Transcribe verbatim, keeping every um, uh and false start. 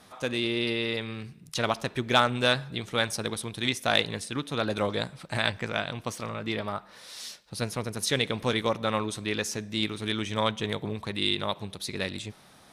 di, cioè la parte più grande di influenza da questo punto di vista è innanzitutto dalle droghe, anche se è un po' strano da dire, ma sono sensazioni che un po' ricordano l'uso di L S D, l'uso di allucinogeni o comunque di, no, appunto, psichedelici.